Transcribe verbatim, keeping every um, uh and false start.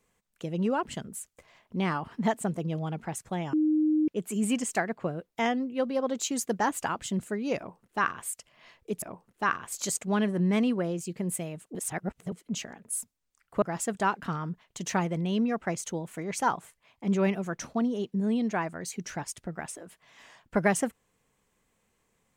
giving you options. Now, that's something you'll want to press play on. It's easy to start a quote, and you'll be able to choose the best option for you fast. It's so fast, just one of the many ways you can save with insurance. Progressive dot com to try the Name Your Price tool for yourself and join over twenty-eight million drivers who trust Progressive. Progressive